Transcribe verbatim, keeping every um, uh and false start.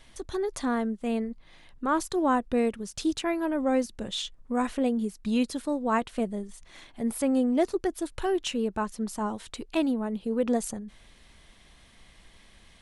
Once upon a time, then, Master Whitebird was teetering on a rose bush, ruffling his beautiful white feathers and singing little bits of poetry about himself to anyone who would listen.